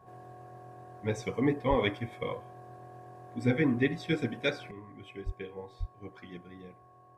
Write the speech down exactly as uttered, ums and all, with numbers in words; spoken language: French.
Mais se remettant avec effort: — Vous avez une délicieuse habitation, monsieur Espérance, reprit Gabriel.